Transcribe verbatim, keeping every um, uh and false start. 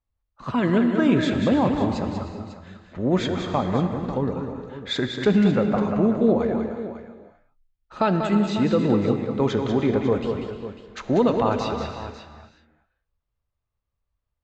汉人为什么要投降呢？不是汉人骨头软，是真的打不过呀。汉军旗的露营都是独立的个体，除了八旗外。